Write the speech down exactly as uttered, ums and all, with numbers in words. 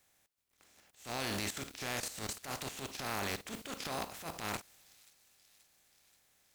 Soldi, successo, stato sociale, tutto ciò fa parte